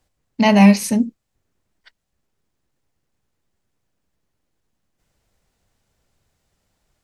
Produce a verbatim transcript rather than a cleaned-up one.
Ne dersin?